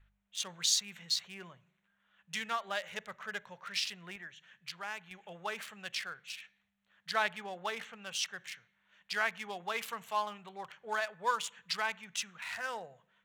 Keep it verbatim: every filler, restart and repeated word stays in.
So receive his healing. Do not let hypocritical Christian leaders drag you away from the church, drag you away from the Scripture, drag you away from following the Lord, or at worst, drag you to hell